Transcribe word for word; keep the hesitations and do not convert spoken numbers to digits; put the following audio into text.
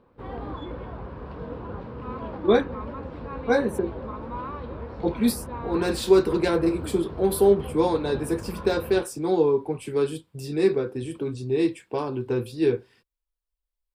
Ouais, ouais, c'est- en plus, on a le choix de regarder quelque chose ensemble, tu vois, on a des activités à faire, sinon, euh, quand tu vas juste dîner, bah, t'es juste au dîner et tu parles de ta vie. euh,